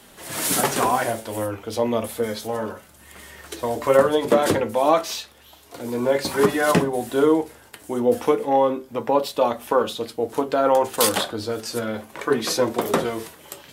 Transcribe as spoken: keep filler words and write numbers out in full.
That's how I have to learn, because I'm not a fast learner. So we'll put everything back in a box, and the next video we will do, we will put on the buttstock first. Let's we'll put that on first, because that's uh, pretty simple to do.